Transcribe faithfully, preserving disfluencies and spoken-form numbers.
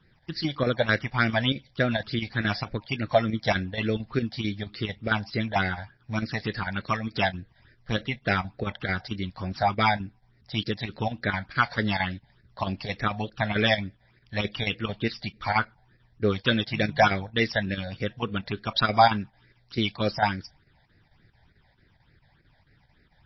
สิบสี่กรกฎาคมที่ผ่านมานี้เจ้าหน้าที่คณะสรรพกิจนครหลวงวิจันทร์ได้ลงพื้นที่อยู่เขตบ้านเสียงดาวังไสสถานนครหลวงวิจันทร์เพื่อติดตามกวดกาที่ดินของชาวบ้านที่จะถือโครงการภาคขยายของเขตทาบกธนาแรงและเขตโลจิสติกพาร์คโดยเจ้าหน้าที่ดังกล่าวได้เสนอเฮ็ดบทบันทึกกับชาวบ้านที่ก่อสร้าง